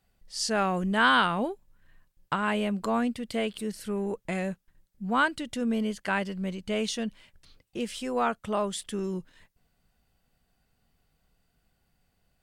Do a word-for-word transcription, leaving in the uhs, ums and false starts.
So now I am going to take you through a one to two minutes guided meditation. If you are close to